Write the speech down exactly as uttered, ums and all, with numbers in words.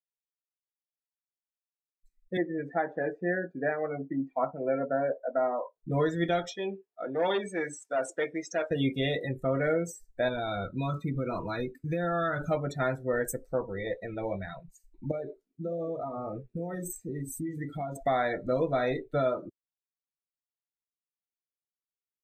Hey, this is Hot Chess here. Today I want to be talking a little bit about noise reduction. Uh, noise is the speckly stuff that you get in photos that uh, most people don't like. There are a couple times where it's appropriate in low amounts, but low uh, noise is usually caused by low light. The